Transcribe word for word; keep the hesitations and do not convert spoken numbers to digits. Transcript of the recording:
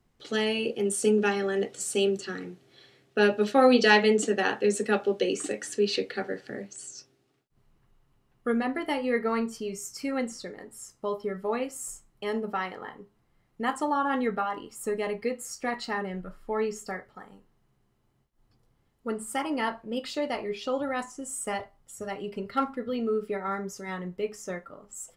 play, and sing violin at the same time. But before we dive into that, there's a couple basics we should cover first. Remember that you are going to use two instruments, both your voice and the violin. And that's a lot on your body, so get a good stretch out in before you start playing. When setting up, make sure that your shoulder rest is set so that you can comfortably move your arms around in big circles.